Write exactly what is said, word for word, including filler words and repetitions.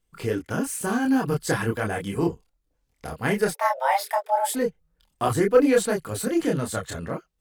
खेल त साना बच्चाहरूका लागि हो। तपाईँ जस्ता वयस्क पुरुषले अझै पनि यसलाई कसरी खेल्न सक्छन् र?